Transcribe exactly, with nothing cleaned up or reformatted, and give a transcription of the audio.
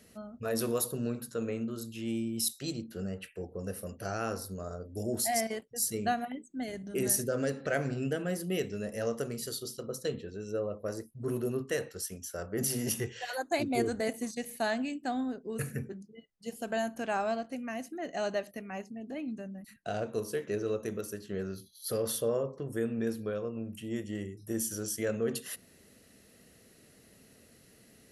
Ah. Mas eu gosto muito também dos de espírito, né? Tipo, quando é fantasma, ghosts, É, esse dá assim. mais medo, Esse né? dá mais, pra mim dá mais medo, né? Ela também se assusta bastante. Às vezes ela quase gruda no teto, assim, sabe? De, Ela tem medo tipo, desses de sangue, então os de, de sobrenatural ela tem mais medo. Ela deve ter mais medo ainda, né? ah, com certeza ela tem bastante medo. Só, só tu vendo mesmo ela num dia de, desses assim à noite.